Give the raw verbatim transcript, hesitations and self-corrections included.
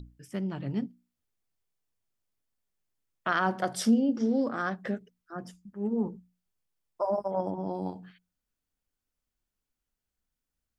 센 날에는? 아, 아 중부. 아, 그, 아, 중부. 어,